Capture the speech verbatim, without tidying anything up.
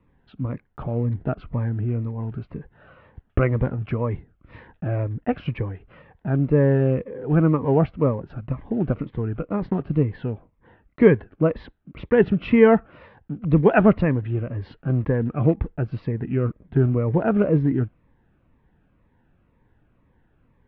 It's my calling. That's why I'm here in the world, is to bring a bit of joy, um, extra joy. And uh, when I'm at my worst, well, it's a whole different story, but that's not today. So good. Let's spread some cheer, whatever time of year it is. And um, I hope, as I say, that you're doing well, whatever it is that you're